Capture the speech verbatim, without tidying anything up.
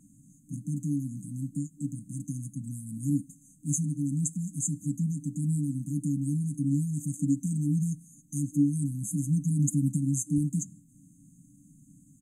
Por parte de la República y por parte de la Comunidad de Madrid. Eso lo que demuestra ese objetivo que tiene el decreto de Madrid, la Comunidad, de facilitar la vida al ciudadano. Eso es lo que deben tramitar los estudiantes